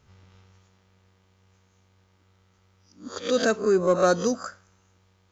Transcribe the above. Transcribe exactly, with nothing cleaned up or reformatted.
Кто такой Бабадук?